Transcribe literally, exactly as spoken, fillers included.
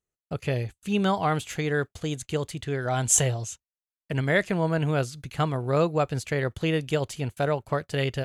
Okay, female arms trader pleads guilty to Iran sales. An American woman who has become a rogue weapons trader pleaded guilty in federal court today to